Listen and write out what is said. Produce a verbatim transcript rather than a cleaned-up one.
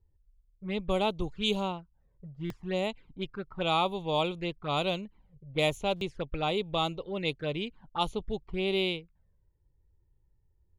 में बड़ा दुखी हा जिसलै इक खराब वाल्व दे कारण गैसा दी सप्लाई बंद होने करी अस भुक्खे रेह्।